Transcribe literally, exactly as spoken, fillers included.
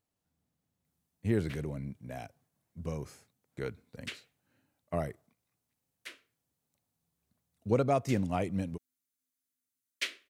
Here's a good one, Nat. Both good. Thanks. All right. What about the Enlightenment